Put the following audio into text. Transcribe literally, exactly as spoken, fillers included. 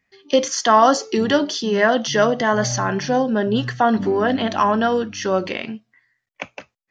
It stars Udo Kier, Joe Dallesandro, Monique Van Woeren and Arno Jorging.